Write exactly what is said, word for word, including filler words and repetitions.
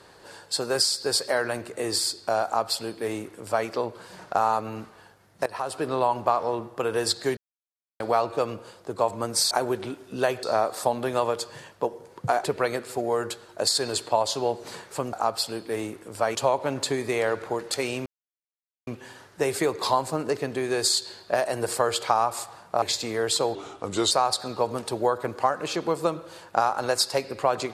So this, this Airlink is uh, absolutely vital. Um, it has been a long battle, but it is good. I welcome the government's. I would like uh, funding of it, but uh, to bring it forward as soon as possible. From absolutely vital. Talking to the airport team, they feel confident they can do this uh, in the first half uh, next year. So I'm just asking government to work in partnership with them, uh, and let's take the project